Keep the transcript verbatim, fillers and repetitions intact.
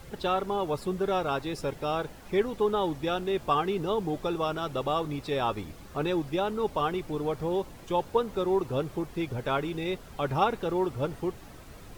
ચારમાં વસુંધરા રાજે સરકાર ખેડૂતોના ઉદ્યાનને પાણી ન મોકલવાના દબાવ નીચે આવી અને ઉદ્યાનનો પાણી પુરવઠો ચોપન કરોડ ઘનફૂટથી ઘટાડીને અઢાર કરોડ ઘનફૂટ